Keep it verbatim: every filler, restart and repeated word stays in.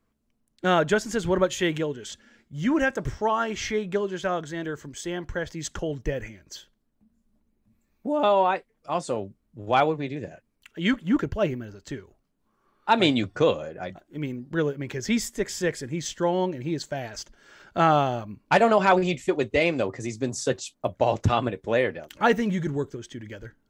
Uh, Justin says, what about Shai Gilgeous? You would have to pry Shai Gilgeous-Alexander from Sam Presti's cold dead hands. Well, I also, why would we do that? You you could play him as a two. I mean, you could. I, I mean, really, I mean, because he's six six and he's strong and he is fast. Um, I don't know how he'd fit with Dame, though, because he's been such a ball-dominant player down there. I think you could work those two together.